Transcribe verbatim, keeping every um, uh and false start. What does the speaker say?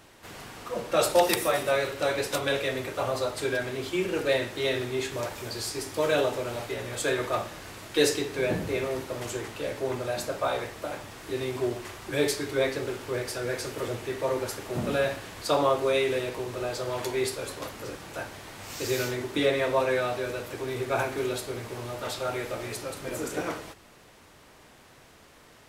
ottaa Spotifyn tai ottaa oikeastaan melkein minkä tahansa sydämen, niin hirveän pieni niche-markkina, siis, siis todella todella pieni, jos se, joka keskittyy etsiin uutta musiikkia ja kuuntelee sitä päivittäin. Ja niin kuin yhdeksänkymmentäyhdeksän pilkku yhdeksänkymmentäyhdeksän prosenttia porukasta kuuntelee samaa kuin eilen ja kuuntelee samaa kuin viisitoista vuotta sitten. Ja siinä on niin kuin pieniä variaatioita, että kun niihin vähän kyllästyy, niin kuunnellaan taas radiota viisitoista minuuttia.